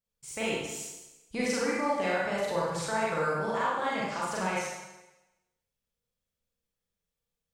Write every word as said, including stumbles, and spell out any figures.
Space. Your cerebral therapist or prescriber will outline a customized